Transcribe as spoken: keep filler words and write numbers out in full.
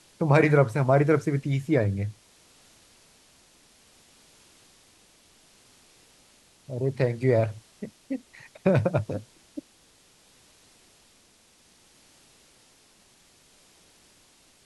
तुम्हारी तरफ से, हमारी तरफ से भी तीस ही आएंगे। अरे थैंक यू यार।